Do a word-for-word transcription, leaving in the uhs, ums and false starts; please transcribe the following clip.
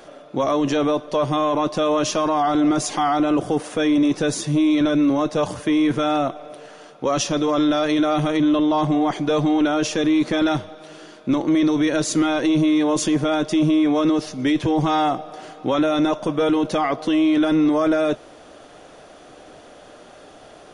وأوجب الطهارة وشرع المسح على الخفين تسهيلا وتخفيفا. وأشهد أن لا إله إلا الله وحده لا شريك له، نؤمن بأسمائه وصفاته ونثبتها ولا نقبل تعطيلا ولا